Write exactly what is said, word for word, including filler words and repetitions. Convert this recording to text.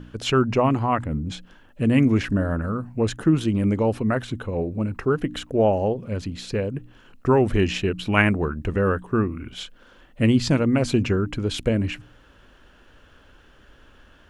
Sir John Hawkins, an English mariner, was cruising in the Gulf of Mexico when a terrific squall, as he said, drove his ships landward to Veracruz, and he sent a messenger to the Spanish.